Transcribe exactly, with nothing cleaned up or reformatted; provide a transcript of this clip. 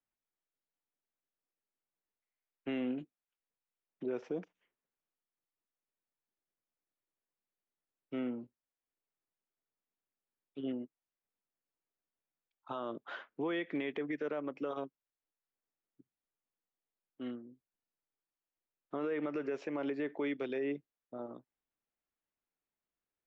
हम्म। जैसे। हम्म। हम्म। हाँ, वो एक नेटिव की तरह मतलब। हम्म। हाँ, मतलब एक मतलब जैसे मान लीजिए कोई भले ही। हाँ।